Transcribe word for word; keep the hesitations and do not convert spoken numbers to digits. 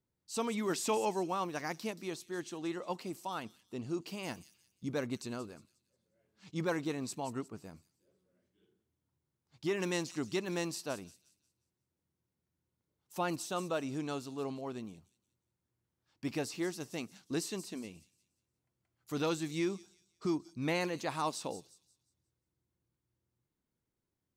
Some of you are so overwhelmed, like, I can't be a spiritual leader. Okay, fine. Then who can? You better get to know them. You better get in a small group with them. Get in a men's group. Get in a men's study. Find somebody who knows a little more than you. Because here's the thing. Listen to me. For those of you who manage a household,